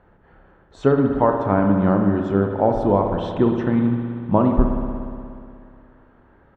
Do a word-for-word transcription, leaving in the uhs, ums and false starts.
Serving part-time in the Army Reserve also offers skill training, money for